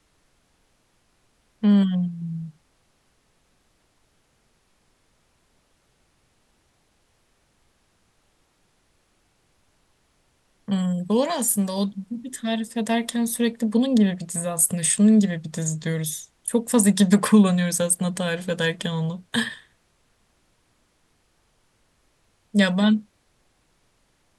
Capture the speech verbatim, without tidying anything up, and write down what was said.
Hmm. Hmm, doğru aslında. O bir tarif ederken sürekli bunun gibi bir dizi aslında. Şunun gibi bir dizi diyoruz. Çok fazla gibi kullanıyoruz aslında tarif ederken onu. Ya ben